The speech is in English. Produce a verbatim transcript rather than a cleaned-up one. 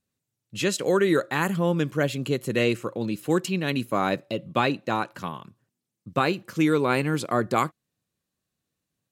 Just order your at-home impression kit today for only fourteen ninety-five dollars at Byte dot com. Byte clear liners are doc-